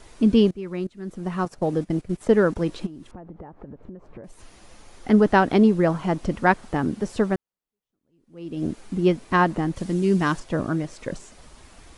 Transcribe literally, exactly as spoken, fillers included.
Indeed, the arrangements of the household had been considerably changed by the death of its mistress, and without any real head to direct them, the servants were waiting the advent of a new master or mistress.